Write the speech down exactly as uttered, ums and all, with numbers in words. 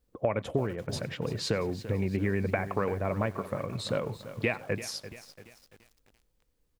auditorium, essentially. So they need to hear you in the back row without a microphone. So yeah, it's